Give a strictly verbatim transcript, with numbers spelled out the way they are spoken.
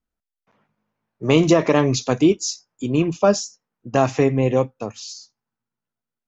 Menja crancs petits i nimfes d'efemeròpters.